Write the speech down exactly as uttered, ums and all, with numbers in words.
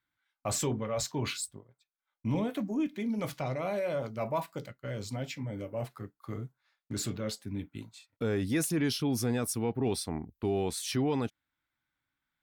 особо роскошествовать. Но это будет именно вторая добавка, такая значимая добавка к государственной пенсии. Если решил заняться вопросом, то с чего начать?